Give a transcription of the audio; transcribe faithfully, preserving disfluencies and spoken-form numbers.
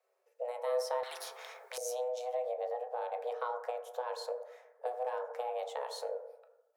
Nedense hiç bir zinciri gibidir. Böyle bir halkayı tutarsın, öbür halkaya geçersin.